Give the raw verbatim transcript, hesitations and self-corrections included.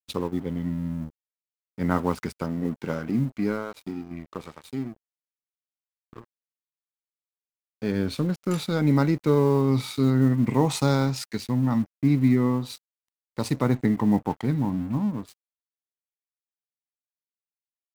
solo viven en, en aguas que están ultra limpias y cosas así. Eh, son estos animalitos eh, rosas que son anfibios, casi parecen como Pokémon, ¿no?